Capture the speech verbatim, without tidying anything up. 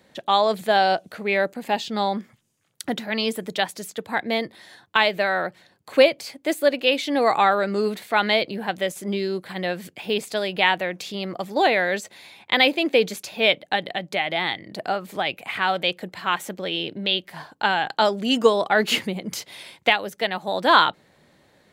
All of the career professional attorneys at the Justice Department either quit this litigation or are removed from it. You have this new kind of hastily gathered team of lawyers. And I think they just hit a, a dead end of like how they could possibly make a, a legal argument that was going to hold up.